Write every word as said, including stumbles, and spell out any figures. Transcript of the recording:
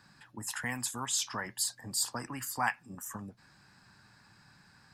with transverse stripes and slightly flattened from the